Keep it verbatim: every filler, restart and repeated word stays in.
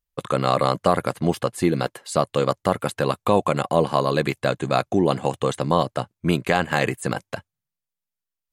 jotka naaraan tarkat mustat silmät saattoivat tarkastella kaukana alhaalla levittäytyvää kullanhohtoista maata minkään häiritsemättä.